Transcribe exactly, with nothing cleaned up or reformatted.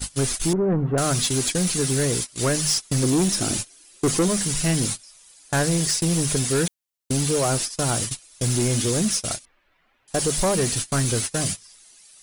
With Peter and John she returned to the grave, whence, in the meantime, her former companions, having seen and conversed with the angel outside and the angel inside, had departed to find their friends.